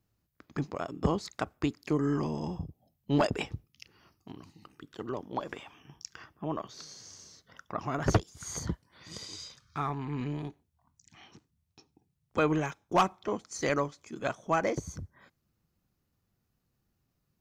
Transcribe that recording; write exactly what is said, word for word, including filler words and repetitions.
temporada dos, capítulo nueve. Vámonos, capítulo nueve. Vámonos con la jornada seis. Um, Puebla cuatro cero Ciudad Juárez.